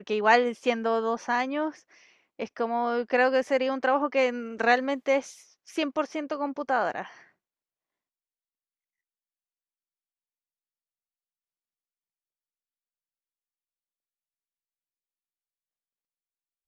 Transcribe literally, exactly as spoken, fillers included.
Que igual siendo dos años, es como, creo que sería un trabajo que mm, realmente es cien por ciento computadora.